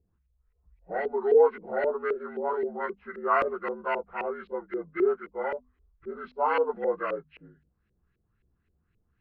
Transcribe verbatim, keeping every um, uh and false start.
अब रोज घर में इम्हर उम्हर चिड़ियाल गंदा थारी सबके देख कऽ परेशान भ जाइत छी।